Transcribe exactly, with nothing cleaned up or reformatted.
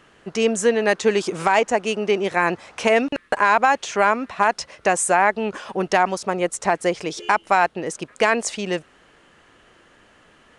In dem Sinne natürlich weiter gegen den Iran kämpfen. Aber Trump hat das Sagen und da muss man jetzt tatsächlich abwarten. Es gibt ganz viele